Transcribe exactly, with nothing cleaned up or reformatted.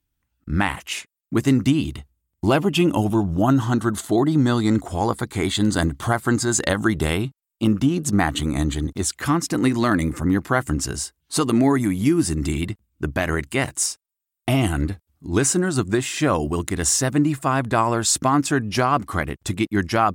Match with Indeed. Leveraging over one hundred forty million qualifications and preferences every day, Indeed's matching engine is constantly learning from your preferences. So the more you use Indeed, the better it gets. And listeners of this show will get a seventy-five dollars sponsored job credit to get your job